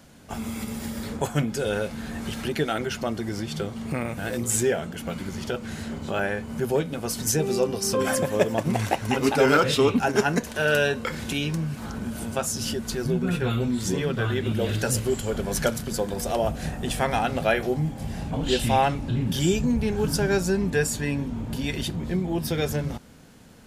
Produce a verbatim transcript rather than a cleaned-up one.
Und äh, ich blicke in angespannte Gesichter, hm. ja, in sehr angespannte Gesichter, weil wir wollten ja was sehr Besonderes zur letzten Folge machen. Und ich glaube, schon. anhand äh, dem, was ich jetzt hier so um mich herum sehe und erlebe, glaube ich, das wird heute was ganz Besonderes. Aber ich fange an, Reihe um. Wir fahren gegen den Uhrzeigersinn, deswegen gehe ich im Uhrzeigersinn